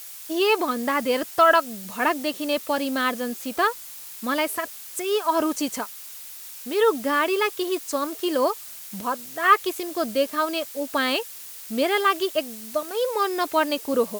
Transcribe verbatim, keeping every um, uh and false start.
ए भन्दा धेर तडक भडक देखिने परिमार्जनसित मलाई साँच्चै अरुची छ। मेरो गाडीलाई केही चम्किलो, भद्दा किसिमको देखाउने उपाय मेरा लागि एकदमै मन नपर्ने कुरो हो।